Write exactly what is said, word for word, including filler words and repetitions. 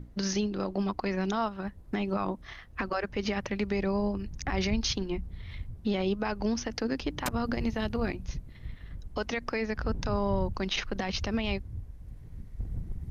introduzindo alguma coisa nova, né? Igual agora o pediatra liberou a jantinha. E aí bagunça tudo que estava organizado antes. Outra coisa que eu tô com dificuldade também é